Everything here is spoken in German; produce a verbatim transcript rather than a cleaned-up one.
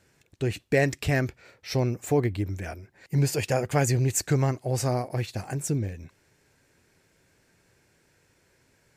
durch Bandcamp schon vorgegeben werden. Ihr müsst euch da quasi um nichts kümmern, außer euch da anzumelden.